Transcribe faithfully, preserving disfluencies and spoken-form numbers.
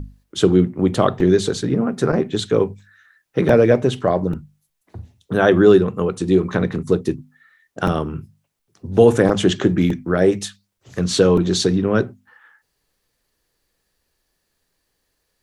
So we we talked through this. I said, you know what, tonight, just go, hey, God, I got this problem. And I really don't know what to do. I'm kind of conflicted. Um, both answers could be right. And so we just said, you know what?